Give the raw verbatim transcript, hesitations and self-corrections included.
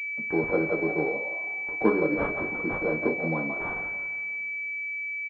とされたことを心より祝福したいと思います。